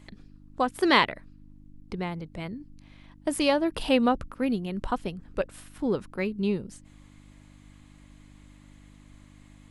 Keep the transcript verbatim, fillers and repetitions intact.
What's the matter?" demanded Ben, as the other came up grinning and puffing, but full of great news.